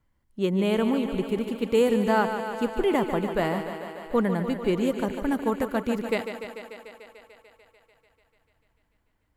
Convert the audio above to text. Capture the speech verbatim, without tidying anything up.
எந்நேரமும் இப்படி கிறுக்கிக்கிட்டே இருந்தா எப்படிடா படிப்ப? உன்னை நம்பி பெரிய கற்பனை கோட்டை கட்டியிருக்கேன்.